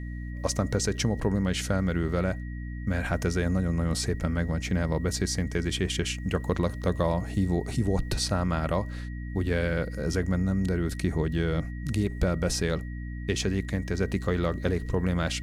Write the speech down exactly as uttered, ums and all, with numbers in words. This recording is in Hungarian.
Aztán persze egy csomó probléma is felmerül vele, mert hát ez ilyen nagyon-nagyon szépen meg van csinálva a beszédszintézis, és, és gyakorlatilag a hívó, hívott számára, ugye ezekben nem derült ki, hogy géppel beszél, és egyébként ez etikailag elég problémás,